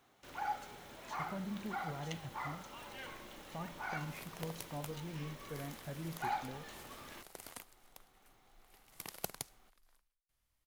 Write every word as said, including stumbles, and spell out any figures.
According to various accounts, Scott Township was probably linked to an early settler.